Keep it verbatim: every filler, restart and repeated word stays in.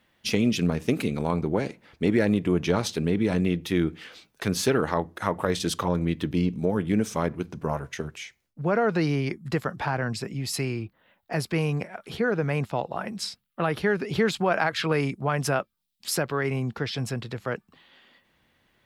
change in my thinking along the way. Maybe I need to adjust, and maybe I need to consider how, how Christ is calling me to be more unified with the broader church. What are the different patterns that you see as being, here are the main fault lines? Or like, here, here's what actually winds up separating Christians into different